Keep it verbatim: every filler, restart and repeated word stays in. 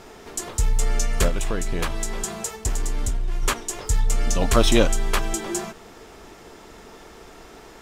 Grab the spray can. Don't press yet.